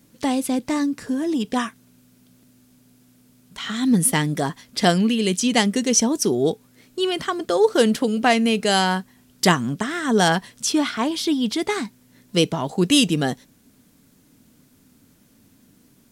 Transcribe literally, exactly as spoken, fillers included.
待在蛋壳里边。他们三个成立了鸡蛋哥哥小组，因为他们都很崇拜那个长大了却还是一只蛋，为保护弟弟们